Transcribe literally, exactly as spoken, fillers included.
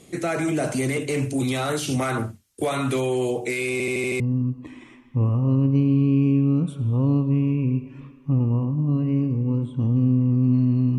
y la tiene empuñada en su mano. Cuando eh...